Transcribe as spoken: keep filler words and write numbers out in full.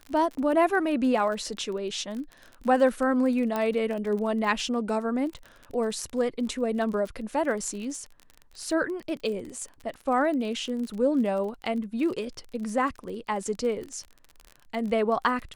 But whatever may be our situation, whether firmly united under one national government or split into a number of confederacies, certain it is that foreign nations will know and view it exactly as it is, and they will act